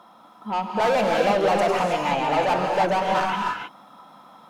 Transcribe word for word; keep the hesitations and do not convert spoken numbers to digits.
แล้วอย่างนี้เราเราจะทำยังไงอะเราจะเราจะหา